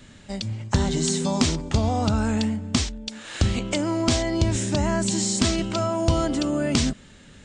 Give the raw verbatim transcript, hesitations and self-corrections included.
I just fall apart.